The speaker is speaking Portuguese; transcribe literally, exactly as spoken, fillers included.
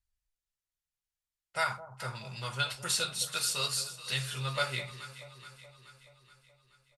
Tá, então noventa por cento das pessoas têm frio na barriga.